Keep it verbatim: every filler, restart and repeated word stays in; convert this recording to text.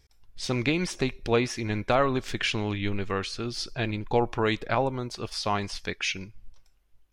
Some games take place in entirely fictional universes and incorporate elements of science fiction.